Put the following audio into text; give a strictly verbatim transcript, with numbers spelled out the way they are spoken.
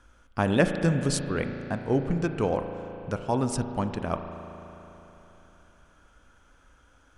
I left them whispering and opened the door that Hollins had pointed out.